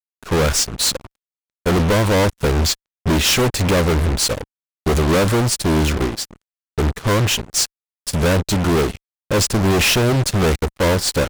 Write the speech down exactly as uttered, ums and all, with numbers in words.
caress himself, and above all things, be sure to govern himself with a reverence to his reason and conscience to that degree as to be ashamed to make a false step